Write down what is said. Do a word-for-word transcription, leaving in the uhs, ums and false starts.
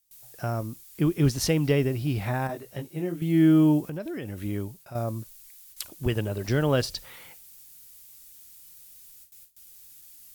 um, it, it was the same day that he had an interview, another interview um, with another journalist.